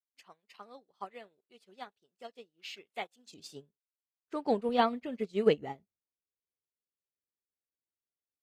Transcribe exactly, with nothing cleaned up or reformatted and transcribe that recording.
乘嫦娥五号任务月球样品交接仪式在京举行。中共中央政治局委员。